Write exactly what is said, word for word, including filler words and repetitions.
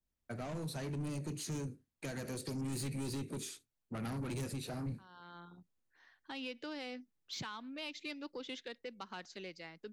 लगाओ साइड में कुछ, क्या कहते हैं उसको, म्यूजिक व्यूजिक कुछ बनाओ बढ़िया सी शाम। हाँ हाँ, ये तो है। शाम में एक्चुअली हम लोग कोशिश करते हैं बाहर चले जाएं, तो